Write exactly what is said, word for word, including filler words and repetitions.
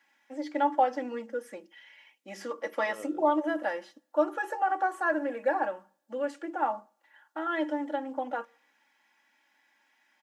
coisas que não fogem muito assim. Isso foi há cinco anos atrás. Quando foi semana passada, me ligaram do hospital. Ah, eu tô entrando em contato